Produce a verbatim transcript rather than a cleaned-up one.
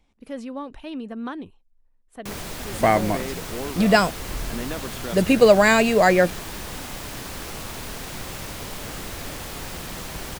Because you won't pay me the money, said Missus Field. Five months. You don't. And they never stress the people around you are your...